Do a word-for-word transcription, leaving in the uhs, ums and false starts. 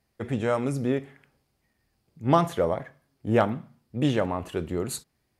yapacağımız bir mantra var. Yam, bija mantra diyoruz.